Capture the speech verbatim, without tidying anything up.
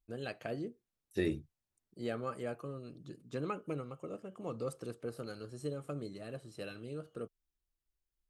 ¿no? En la calle. Sí. Y íbamos- iba con, yo, yo no me, bueno, me acuerdo que eran como dos, tres personas, no sé si eran familiares o si eran amigos, pero